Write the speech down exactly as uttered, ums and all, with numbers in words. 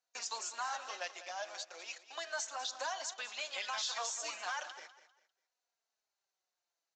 Мы наслаждались появлением нашего сына.